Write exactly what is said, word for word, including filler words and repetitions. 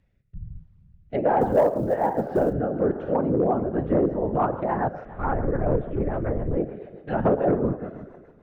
Hey guys, welcome to episode number twenty-one of the Jaysville Podcast. I'm your host, Gino Manley, and I hope everyone